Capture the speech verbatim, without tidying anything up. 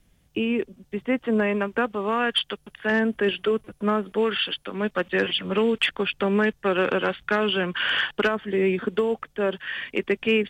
И действительно иногда бывает, что пациенты ждут от нас больше, что мы подержим ручку, что мы расскажем, прав ли их доктор. И такие